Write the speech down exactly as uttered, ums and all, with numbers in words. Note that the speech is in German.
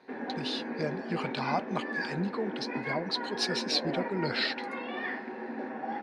Dadurch werden ihre Daten nach Beendigung des Bewerbungsprozesses wieder gelöscht.